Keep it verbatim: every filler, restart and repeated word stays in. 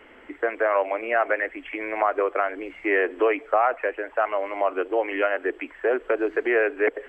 existente în România, beneficiind numai de o transmisie doi K, ceea ce înseamnă un număr de două milioane de pixeli, pe deosebire de